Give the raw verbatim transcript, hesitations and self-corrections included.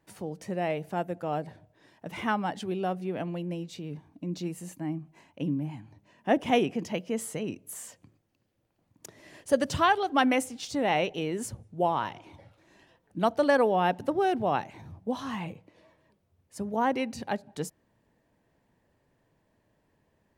today, Father God, of how much we love you and we need you. In Jesus' name, amen. Okay, you can take your seats. So the title of my message today is Why? Not the letter Y, but the word why. Why? So why did I just...